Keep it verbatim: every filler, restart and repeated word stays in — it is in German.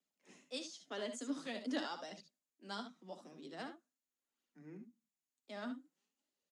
Ich war letzte Woche in der Arbeit. Nach Wochen wieder. Mhm. Ja.